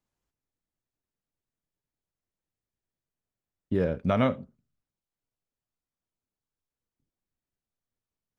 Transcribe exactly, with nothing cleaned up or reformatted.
Yeah, none of